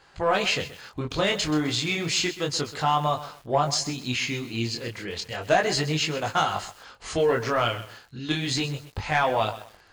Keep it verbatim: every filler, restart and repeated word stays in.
operation. We plan to resume shipments of Kama once the issue is addressed. Now that is an issue and a half for a drone, losing power